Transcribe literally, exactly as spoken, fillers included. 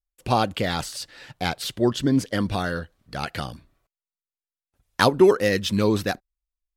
podcasts at sportsmans empire dot com. Outdoor Edge knows that